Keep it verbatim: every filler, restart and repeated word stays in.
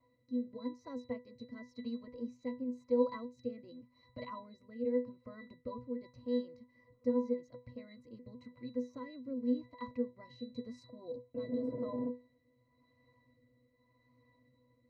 taking one suspect into custody with a second still outstanding, but hours later confirmed both were detained. Dozens of parents able to breathe a sigh of relief after rushing to the school. I just told